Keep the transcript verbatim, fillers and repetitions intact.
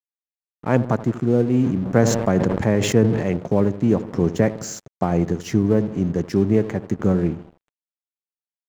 I'm particularly impressed by the passion and quality of projects by the children in the junior category.